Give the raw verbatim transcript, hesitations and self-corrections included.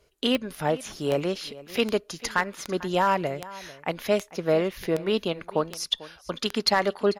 Ebenfalls jährlich findet die Transmediale, ein Festival für Medienkunst und digitale Kultur